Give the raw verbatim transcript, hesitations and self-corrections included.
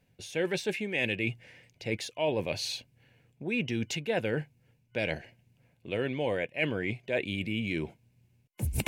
The service of humanity takes all of us. We do together better. Learn more at emory dot e d u.